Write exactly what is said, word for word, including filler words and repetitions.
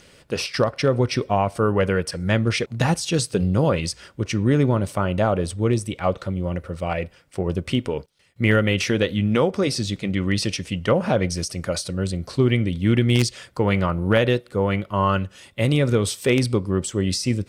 the structure of what you offer, whether it's a membership, that's just the noise. What you really want to find out is what is the outcome you want to provide for the people. Mira made sure that you know places you can do research if you don't have existing customers, including the Udemy's, going on Reddit, going on any of those Facebook groups where you see the